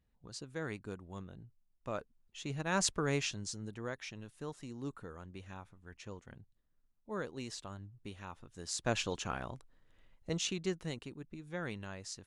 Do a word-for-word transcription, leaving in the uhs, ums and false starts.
was a very good woman, but she had aspirations in the direction of filthy lucre on behalf of her children, or at least on behalf of this special child, and she did think it would be very nice if